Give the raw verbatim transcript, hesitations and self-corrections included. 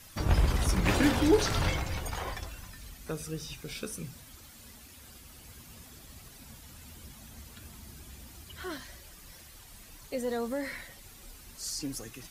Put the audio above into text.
Ist die Mittel gut? Das ist richtig beschissen. Is it over? Seems like it.